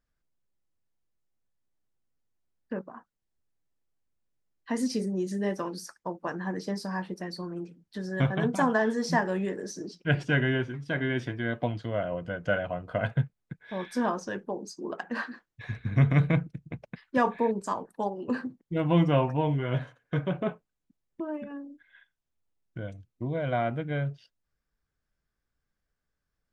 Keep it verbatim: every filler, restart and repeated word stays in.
对吧？还是其实你是那种就是哦管他的，先刷下去再说，明天就是反正账单是下个月的事情。对，下个月下个月钱就会蹦出来，我再再来还款。哦，最好是会蹦出来了，要蹦早蹦了。要蹦早蹦了。对呀、啊，对，不会啦，这个